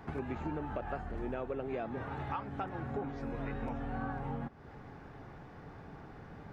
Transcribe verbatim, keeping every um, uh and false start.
Provisyon ng batas na winawalang yamo. Ang tanong ko, sagutin mo.